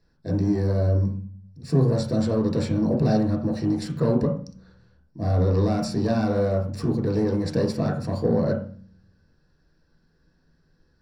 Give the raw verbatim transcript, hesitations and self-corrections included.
En die, uh, vroeger was het dan zo dat als je een opleiding had, mocht je niks verkopen. Maar de laatste jaren vroegen de leerlingen steeds vaker van, goh,